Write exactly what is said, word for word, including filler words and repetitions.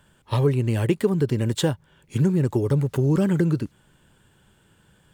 அவள் என்னை அடிக்க வந்ததை நினைச்சா இன்னும் எனக்கு உடம்பு பூரா நடுங்குது.